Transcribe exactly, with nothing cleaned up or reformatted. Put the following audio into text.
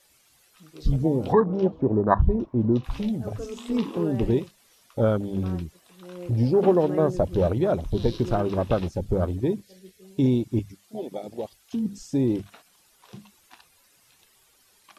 qui vont revenir sur le marché et le prix va s'effondrer euh, du jour au lendemain. Ça peut arriver, alors peut-être que ça n'arrivera pas, mais ça peut arriver. Et, et du coup, on va avoir toutes ces